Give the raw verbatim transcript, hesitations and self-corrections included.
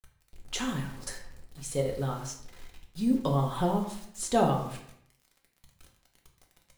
"Child," he said at last, "you are half-starved."